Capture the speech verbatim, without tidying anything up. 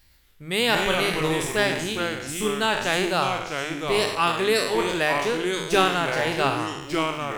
में अपने दोस्तें गी सुनना चाहिदा ते अगले होटलै च जाना चाहिदा।